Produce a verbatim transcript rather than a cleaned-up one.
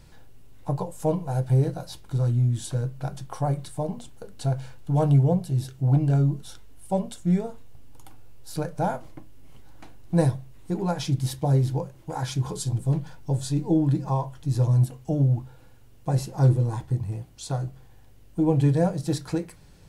I've got FontLab here, that's because I use uh, that to create fonts, but uh, the one you want is Windows Font Viewer. Select that. Now it will actually display what, what actually what's in the font. Obviously all the Arc designs all basically overlap in here. So what we want to do now is just click